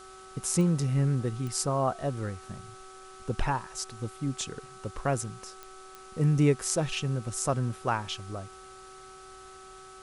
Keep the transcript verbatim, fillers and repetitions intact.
It seemed to him that he saw everything, the past, the future, the present, in the accession of a sudden flash of light.